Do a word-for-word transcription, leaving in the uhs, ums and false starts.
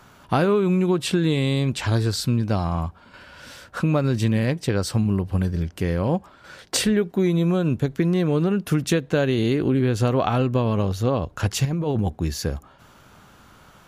아유, 육육오칠 님 잘하셨습니다. 흑마늘 진액 제가 선물로 보내드릴게요. 칠육구이 님은 백빈님 오늘은 둘째 딸이 우리 회사로 알바 와서 같이 햄버거 먹고 있어요.